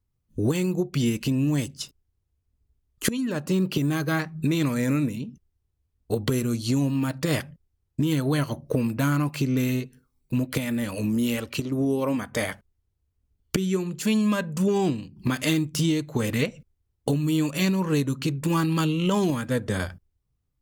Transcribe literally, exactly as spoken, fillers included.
weng gupye ki ngwec. Cwiny latin kinaga nino enoni obedo yom matek ni eweko kum dano ki lee mukene omyel ki lworo matek. Pi yom cwiny madwong ma en tye kwede omiyo en oredo ki dwon malong'o adada.